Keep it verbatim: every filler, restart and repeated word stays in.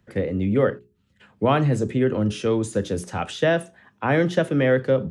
in New York. Ron has appeared on shows such as Top Chef, Iron Chef America,